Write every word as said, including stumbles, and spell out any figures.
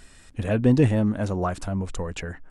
It had been to him as a lifetime of torture.